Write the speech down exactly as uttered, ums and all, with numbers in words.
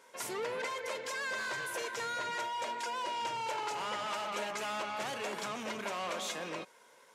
सूरज चांद सितारों को आग लगा कर हम रोशन